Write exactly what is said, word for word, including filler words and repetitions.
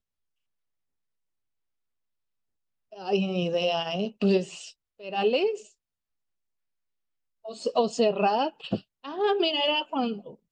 Ay, ni idea, ¿eh? Pues, ¿Perales? ¿O, Ce- o Serrat? Ah, mira, era Juan.